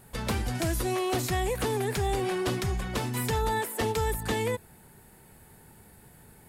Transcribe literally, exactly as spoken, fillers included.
Өзің шайқалған